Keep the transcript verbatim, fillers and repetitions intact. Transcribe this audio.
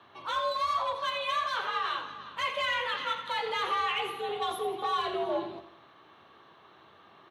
الله خيرها أكان حقا لها عز وسلطان